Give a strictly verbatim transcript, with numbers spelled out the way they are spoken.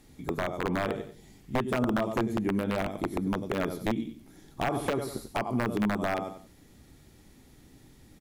इकता फरमाए। ये चंद बातें थी जो मैंने आपकी खिदमत में अर्ज की। हर शख्स अपना जिम्मेदार